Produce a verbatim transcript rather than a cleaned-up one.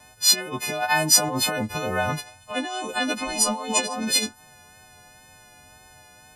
Serial killer and someone trying to pull around. I know, and the police are just...